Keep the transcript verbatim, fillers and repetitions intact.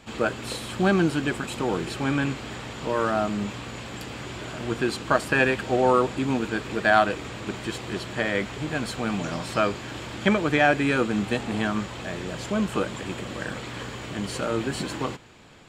But swimming's a different story. Swimming, or um, with his prosthetic, or even with it without it, with just his peg, he doesn't swim well. So came up with the idea of inventing him a, a swim foot that he could wear. And so this is what